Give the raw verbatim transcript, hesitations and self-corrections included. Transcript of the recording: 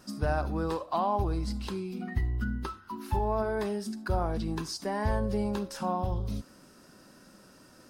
that will always keep forest guardian standing tall.